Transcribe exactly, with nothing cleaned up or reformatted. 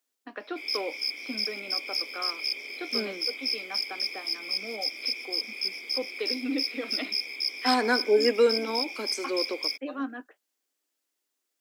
なんかちょっと新聞に載ったとかちょっとネット記事になったみたいなのも結構撮ってるんですよね。あ、なんかご自分の活動とかではなく